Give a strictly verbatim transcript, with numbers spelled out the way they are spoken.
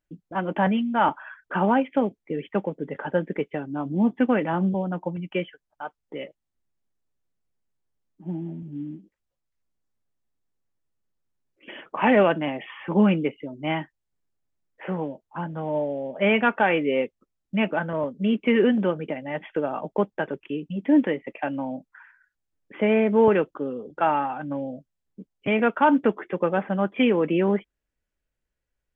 あの他人がかわいそうっていう一言で片付けちゃうのはものすごい乱暴なコミュニケーションだなって。うん、彼はね、すごいんですよね。そう、あの、映画界で、ね、あの、ミートゥー 運動みたいなやつが起こったとき、ミートゥー 運動でしたっけ、あの、性暴力が、あの、映画監督とかがその地位を利用し